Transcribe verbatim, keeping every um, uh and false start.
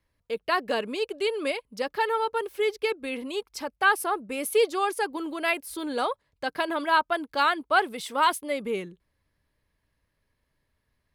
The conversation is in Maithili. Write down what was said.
एकटा गर्मीक दिनमे जखन हम अपन फ्रिजकेँ बिढ़नीक छत्तासँ बेसी जोरसँ गुनगुनाइत सुनलहुँ तखन हमरा अपन कान पर विश्वास नहि भेल।